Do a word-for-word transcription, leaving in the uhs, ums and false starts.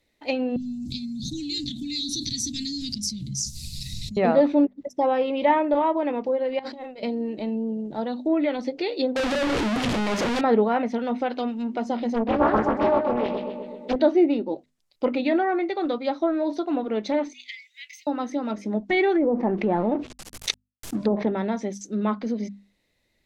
En, en julio, entre julio y agosto, tres semanas de vacaciones. Ya. Entonces un día estaba ahí mirando, ah, bueno, me puedo ir de viaje en, en, en- ahora en julio, no sé qué, y encontré en una madrugada, me salió una oferta, un pasaje a San Juan. Entonces digo, porque yo normalmente cuando viajo me gusta como aprovechar así al máximo, máximo, máximo, pero digo, Santiago, dos semanas es más que suficiente.